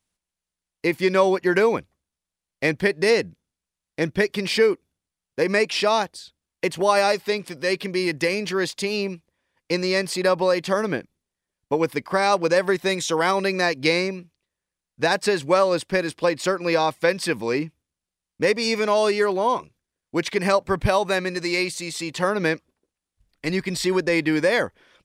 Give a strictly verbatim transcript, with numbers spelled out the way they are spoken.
if you know what you're doing. And Pitt did. And Pitt can shoot. They make shots. It's why I think that they can be a dangerous team in the N C double A tournament. But with the crowd, with everything surrounding that game, that's as well as Pitt has played, certainly offensively, maybe even all year long, which can help propel them into the A C C tournament. And you can see what they do there.